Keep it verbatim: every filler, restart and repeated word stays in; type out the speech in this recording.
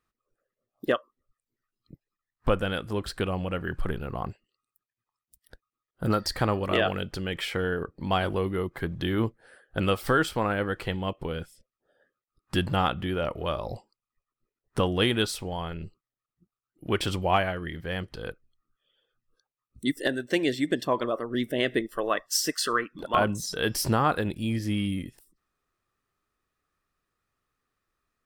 Yep. But then it looks good on whatever you're putting it on. And that's kind of what yeah. I wanted to make sure my logo could do. And the first one I ever came up with did not do that well. The latest one, which is why I revamped it. You and the thing is, you've been talking about the revamping for like six or eight months. I'm, it's not an easy